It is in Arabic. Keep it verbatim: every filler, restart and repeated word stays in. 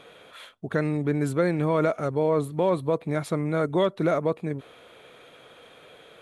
وكان بالنسبه لي ان هو لا، بوظ بوظ بطني احسن من إن انا جعت، لا بطني